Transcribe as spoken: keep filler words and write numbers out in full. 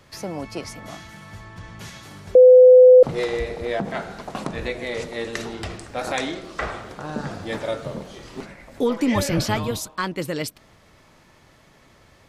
Muchísimo. Eh, eh, acá, desde que el, estás ahí ah. y entran todos. Últimos ensayos antes del estreno.